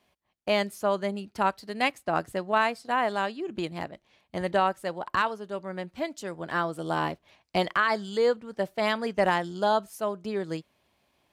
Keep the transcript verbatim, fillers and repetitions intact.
And so then he talked to the next dog, said, why should I allow you to be in heaven? And the dog said, well, I was a Doberman Pinscher when I was alive, and I lived with a family that I loved so dearly.